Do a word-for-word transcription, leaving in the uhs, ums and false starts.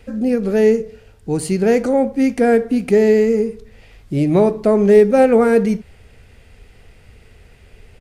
Tenir Dre, aussi Dre qu'on pique un piquet, ils m'ont emmené ben loin dit.